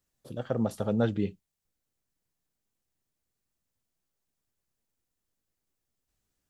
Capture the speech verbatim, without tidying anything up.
في الاخر ما استفدناش بيه.